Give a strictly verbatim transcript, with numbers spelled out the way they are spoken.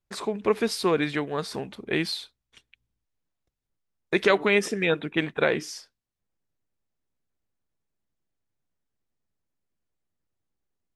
como professores de algum assunto, é isso? É que é o conhecimento que ele traz.